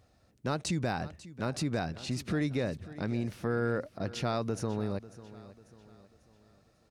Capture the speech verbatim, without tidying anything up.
Not too bad. Not too bad. Not too bad. She's pretty good. I mean, for a child that's only like